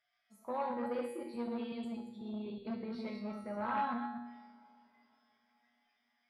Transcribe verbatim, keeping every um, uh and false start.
coisas, esse dia mesmo que eu deixei você lá,